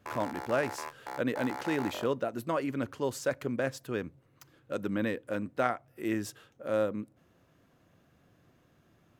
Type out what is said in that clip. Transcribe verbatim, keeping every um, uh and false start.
can't replace. And it, and it clearly showed that. There's not even a close second best to him at the minute. And that is... Um,